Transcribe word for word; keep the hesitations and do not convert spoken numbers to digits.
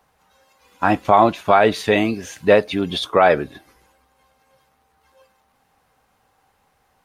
I found five things that you described.